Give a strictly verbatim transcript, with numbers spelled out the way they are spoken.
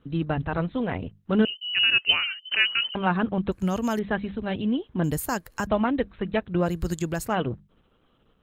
di bantaran sungai. Menurut lahan untuk normalisasi sungai ini mendesak atau mandek sejak dua ribu tujuh belas lalu.